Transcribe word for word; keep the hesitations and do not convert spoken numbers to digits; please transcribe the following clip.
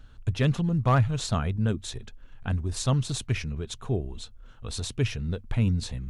A gentleman by her side notes it, and with some suspicion of its cause, a suspicion that pains him.